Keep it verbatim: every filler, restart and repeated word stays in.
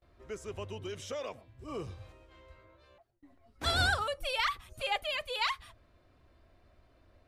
بصفة ضيف شرف. أوه تيا تيا تيا تيا